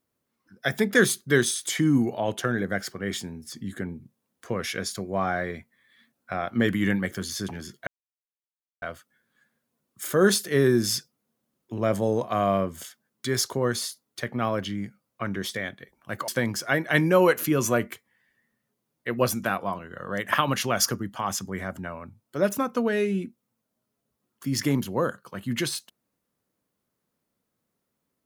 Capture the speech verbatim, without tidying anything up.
I think there's there's two alternative explanations you can push as to why uh, maybe you didn't make those decisions. First is level of discourse, technology, understanding. Like things, I, I know it feels like it wasn't that long ago, right? How much less could we possibly have known? But that's not the way these games work. Like you just,